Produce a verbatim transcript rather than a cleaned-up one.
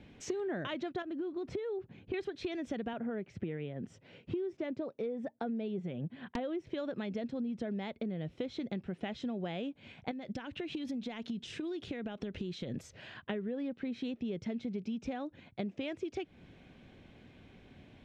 Sooner. I jumped onto Google too. Here's what Shannon said about her experience. Hughes Dental is amazing. I always feel that my dental needs are met in an efficient and professional way, and that Doctor Hughes and Jackie truly care about their patients. I really appreciate the attention to detail and fancy tech.